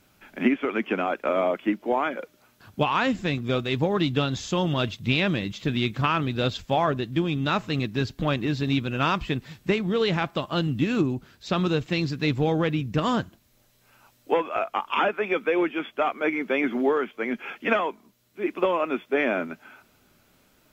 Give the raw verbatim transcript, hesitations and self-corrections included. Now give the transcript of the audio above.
And he certainly cannot uh, keep quiet. Well, I think, though, they've already done so much damage to the economy thus far that doing nothing at this point isn't even an option. They really have to undo some of the things that they've already done. Well, I think if they would just stop making things worse, things, you know, people don't understand.